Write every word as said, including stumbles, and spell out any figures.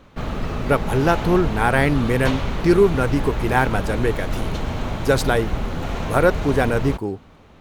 र भल्लाथोल नारायण मेनन तिरुर नदीको किनारमा जन्मेका थिए, जसलाई भरतपुजा नदीको